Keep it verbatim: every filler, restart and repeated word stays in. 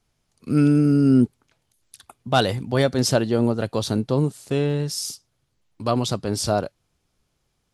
Mm, vale, voy a pensar yo en otra cosa. Entonces, vamos a pensar.